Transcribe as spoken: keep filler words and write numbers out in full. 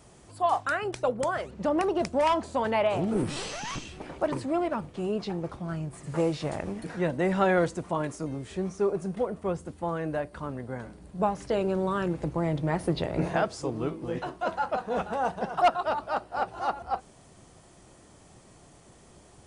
So I ain't the one. Don't let me get Bronx on that ass. Ooh. But it's really about gauging the client's vision. Yeah, they hire us to find solutions, so it's important for us to find that common ground. While staying in line with the brand messaging. Absolutely.